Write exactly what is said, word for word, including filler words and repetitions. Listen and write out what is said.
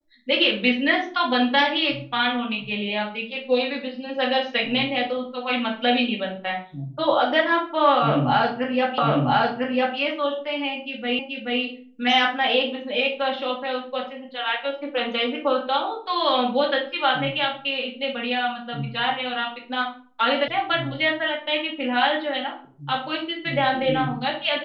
देखिए, बिजनेस तो बनता ही एक्सपांड होने के लिए। अब देखिए, कोई भी बिजनेस अगर हम्म स्टेगनेंट है तो उसका कोई मतलब ही नहीं बनता है। तो अगर आप अ, हम्म अगर आप हम्म अगर आप ये सोचते हैं कि भाई मैं अपना एक बिजनेस, एक शॉप है उसको अच्छे से चला के उसकी फ्रेंचाइजी खोलता हूँ, तो बहुत अच्छी बात है हम्म कि आपके इतने बढ़िया मतलब हम्म विचार है और आप इतना आगे तक हैं। बट हम्म मुझे ऐसा लगता है कि फिलहाल जो है ना, आपको इस चीज पे ध्यान देना हम्म होगा कि